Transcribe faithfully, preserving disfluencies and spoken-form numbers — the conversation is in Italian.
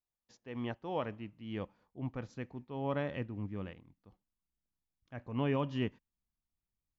bestemmiatore di Dio, un persecutore ed un violento. Ecco, noi oggi